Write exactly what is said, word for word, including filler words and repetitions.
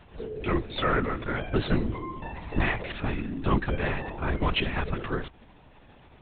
Don't, sorry about that. Listen, Mac, if I don't come back, I want you to have my proof.